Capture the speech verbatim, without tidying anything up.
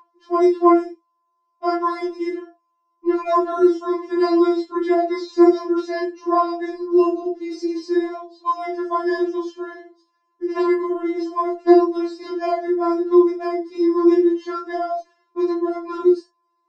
twenty twenty, five ninety-two. New numbers from Fidelis project a seven percent drop in global P C sales owing to financial strains. The categories are countless impacted by the COVID nineteen related shutdowns, with the growth